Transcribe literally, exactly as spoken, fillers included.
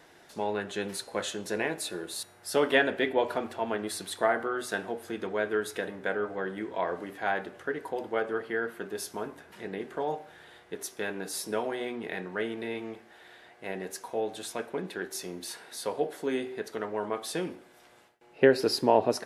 Small Engines questions and answers. So again, a big welcome to all my new subscribers, and hopefully the weather is getting better where you are. We've had pretty cold weather here for this month in April. It's been snowing and raining, and it's cold just like winter it seems. So hopefully it's going to warm up soon. Here's the small Husky